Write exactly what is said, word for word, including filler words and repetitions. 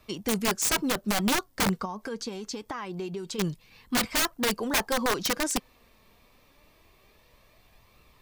Từ việc sáp nhập nhà nước cần có cơ chế chế tài để điều chỉnh. Mặt khác, đây cũng là cơ hội cho các dịch